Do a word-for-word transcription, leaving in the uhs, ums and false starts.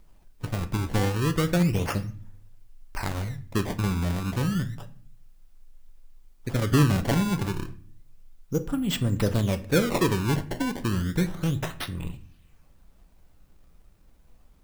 Before the foundation, power did mean unemployment. Without being accountable, the punishment of an adversity is too different to me.